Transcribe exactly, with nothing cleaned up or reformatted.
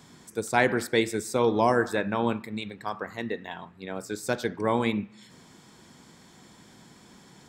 The cyberspace is so large that no one can even comprehend it now. You know, it's just such a growing